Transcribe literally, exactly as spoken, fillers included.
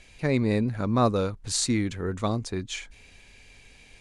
Came in, her mother pursued her advantage.